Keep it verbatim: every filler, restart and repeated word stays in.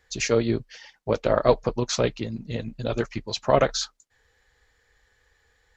to show you what our output looks like in, in, in other people's products.